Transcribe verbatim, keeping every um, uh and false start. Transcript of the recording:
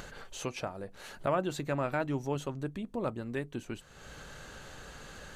sociale. La radio si chiama Radio Voice of the People, abbiamo detto i suoi